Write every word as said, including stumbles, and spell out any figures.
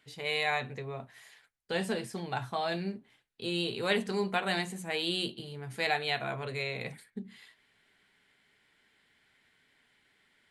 llegan, tipo, todo eso es un bajón. Y igual estuve un par de meses ahí y me fui a la mierda porque